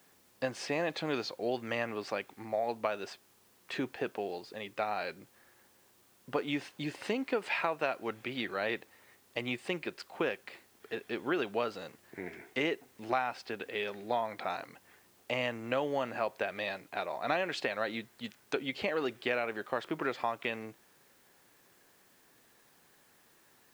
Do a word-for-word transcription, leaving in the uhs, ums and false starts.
In San Antonio, this old man was, like, mauled by this two pit bulls, and he died. But you you think of how that would be, right? And you think it's quick. It, it really wasn't. Mm. It lasted a long time, and no one helped that man at all. And I understand, right? You you you can't really get out of your car. So people are just honking.